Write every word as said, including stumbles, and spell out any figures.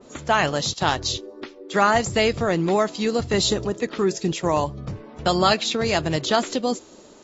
stylish touch. Drive safer and more fuel efficient with the cruise control. The luxury of an adjustable